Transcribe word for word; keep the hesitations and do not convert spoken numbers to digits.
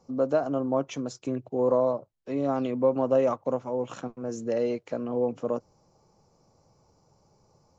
بدأنا الماتش ماسكين كورة، يعني اوباما ضيع كورة في اول خمس دقايق، كان هو انفراد